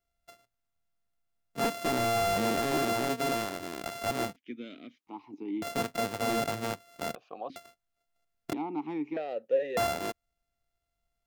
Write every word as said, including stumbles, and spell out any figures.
كده افتح زي في مصر يعني حاجة كده ضيق